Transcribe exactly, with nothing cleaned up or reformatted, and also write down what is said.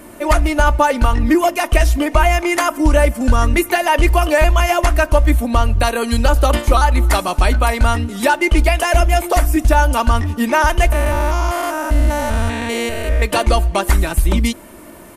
want me na pie man, me waga cash me buy me na furai fumang. Me stella me kwange maya waka copy fumang. Daro you na stop try if kaba pie pie man. Ya bi begin daro me stop si changa man. Ina nek me got off basinya C B.